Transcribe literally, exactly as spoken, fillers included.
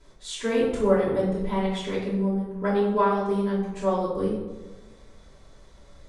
Straight toward it went the panic-stricken woman, running wildly and uncontrollably.